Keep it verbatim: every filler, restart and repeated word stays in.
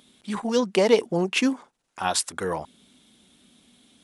You will get it, won't you? Asked the girl.